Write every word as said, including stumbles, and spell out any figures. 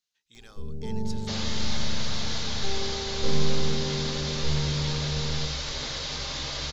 You know, and it's just